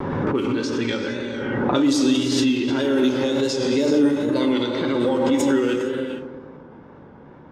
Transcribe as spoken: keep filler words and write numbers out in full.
putting this together. Obviously, you see, I already have this together, and I'm going to kind of walk you through it.